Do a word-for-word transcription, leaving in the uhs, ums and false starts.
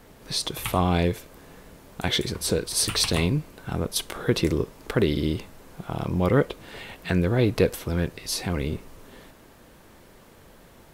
this to five. Actually, it's set to sixteen. Uh, that's pretty pretty uh, moderate. And the ray depth limit is how many